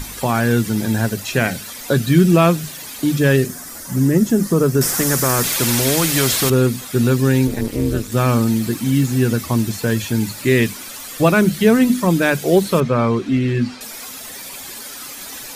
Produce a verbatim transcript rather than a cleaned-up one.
fires and, and have a chat. I do love, E J, you mentioned sort of this thing about the more you're sort of delivering and in the zone, the easier the conversations get. What I'm hearing from that also, though, is